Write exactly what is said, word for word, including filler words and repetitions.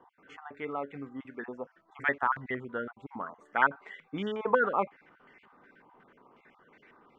deixando aquele like no vídeo, beleza? Que vai estar me ajudando demais, tá? E, mano,